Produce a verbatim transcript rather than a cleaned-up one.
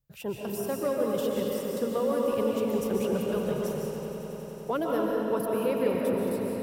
of several initiatives to lower the energy consumption of buildings. One of them was behavioral tools,